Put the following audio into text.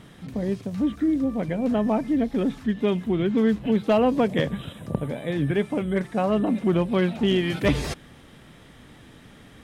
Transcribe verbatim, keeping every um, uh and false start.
Poi t'ho scritto pagare una macchina che lo spizzo un pudo e dovevi pulsarla perché il dreppo al mercato non pudo poi stare.